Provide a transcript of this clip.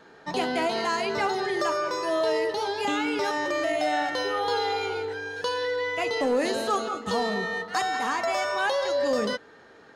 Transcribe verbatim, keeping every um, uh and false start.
Và để lại trong lòng người con gái đất lìa quê. Cái tuổi xuân thời anh đã đem hết cho người.